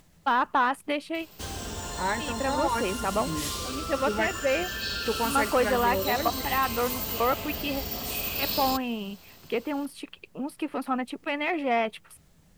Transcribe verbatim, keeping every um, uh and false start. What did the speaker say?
Pá, passa, deixa aí ah, então pra tá vocês, ótimo, tá bom? E se você vai... ver uma coisa lá que é pra dor no corpo e que repõe... Porque tem uns, uns que funcionam tipo energéticos.